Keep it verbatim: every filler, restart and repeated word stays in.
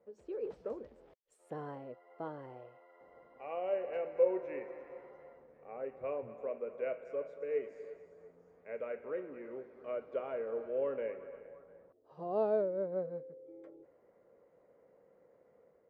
A serious bonus. Sci-fi. I am Moji. I come from the depths of space, and I bring you a dire warning. Horror.